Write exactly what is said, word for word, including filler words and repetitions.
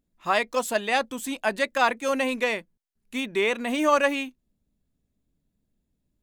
ਹਾਇ ਕੌਸਲਿਆ, ਤੁਸੀਂ ਅਜੇ ਘਰ ਕਿਉਂ ਨਹੀਂ ਗਏ? ਕੀ ਦੇਰ ਨਹੀਂ ਹੋ ਰਹੀ?